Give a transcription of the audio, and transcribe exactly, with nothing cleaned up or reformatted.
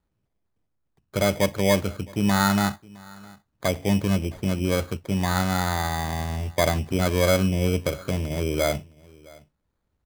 tre quattro volte a settimana, fai conto una decina di ore a settimana, quarantina di ore al mese per sei mesi, dai.